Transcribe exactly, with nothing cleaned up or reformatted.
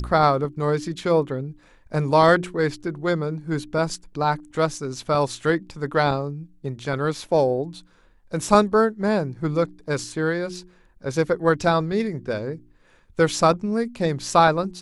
crowd of noisy children and large-waisted women whose best black dresses fell straight to the ground in generous folds, and sunburnt men who looked as serious as if it were town meeting day, there suddenly came silence